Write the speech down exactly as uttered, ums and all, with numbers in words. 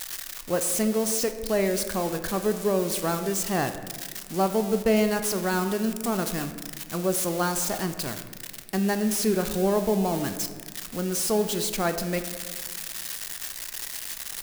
what single-stick players call the covered rose round his head, leveled the bayonets around and in front of him, and was the last to enter. And then ensued a horrible moment, when the soldiers tried to make